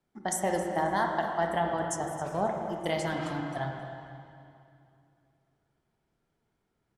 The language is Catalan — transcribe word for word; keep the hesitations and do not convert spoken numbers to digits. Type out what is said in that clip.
Va ser adoptada per quatre vots a favor i tres en contra.